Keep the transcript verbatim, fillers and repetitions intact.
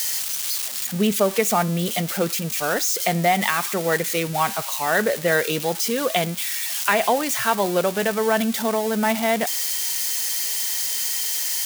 we focus on meat and protein first. And then afterward, if they want a carb, they're able to. And I always have a little bit of a running total in my head.